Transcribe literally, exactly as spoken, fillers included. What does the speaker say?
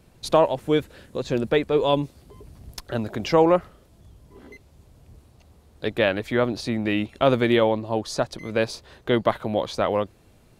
Start off with, got to turn the bait boat on and the controller. Again, if you haven't seen the other video on the whole setup of this, go back and watch that one.